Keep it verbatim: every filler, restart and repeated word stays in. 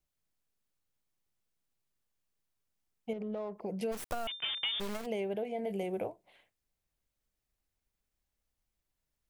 Qué loco. Yo estaba en el Ebro y en el Ebro